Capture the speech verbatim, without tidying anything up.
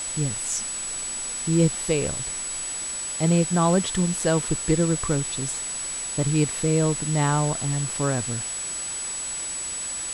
Yes, he had failed, and he acknowledged to himself with bitter reproaches that he had failed now and forever.